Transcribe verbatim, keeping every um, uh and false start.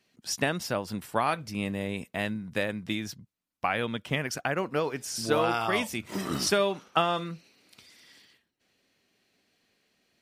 stem cells and frog D N A, and then these biomechanics. I don't know. It's so wow. crazy. So, um,